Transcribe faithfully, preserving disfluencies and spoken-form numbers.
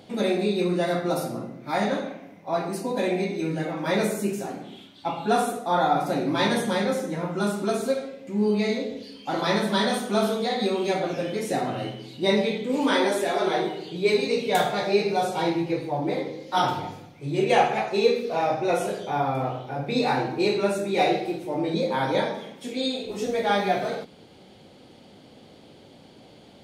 करेंगे ये हो जाएगा प्लस वन, है ना, और इसको करेंगे ये हो जाएगा माइनस सिक्स आई। अब प्लस और सॉरी माइनस माइनस यहाँ प्लस प्लस टू हो गया ये, और माइनस माइनस प्लस हो गया, ये हो गया बन करके सेवन आई, यानी कि टू माइनस सेवन आई, ये भी देखिए आपका a प्लस आई बी के फॉर्म में आ गया। ये भी आपका a plus B I, a plus B I के फॉर्म में ये आ गया, क्योंकि क्वेश्चन में कहा गया था